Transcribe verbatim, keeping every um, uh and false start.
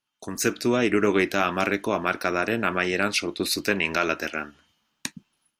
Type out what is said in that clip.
Kontzeptua hirurogeita hamarreko hamarkadaren amaieran sortu zuten Ingalaterran.